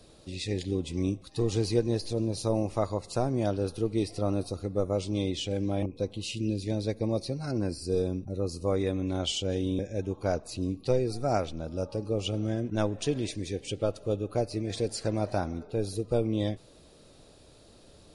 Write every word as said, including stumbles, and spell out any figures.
dzisiaj z ludźmi, którzy z jednej strony są fachowcami, ale z drugiej strony, co chyba ważniejsze, mają taki silny związek emocjonalny z rozwojem naszej edukacji. To jest ważne, dlatego że my nauczyliśmy się w przypadku edukacji myśleć schematami. To jest zupełnie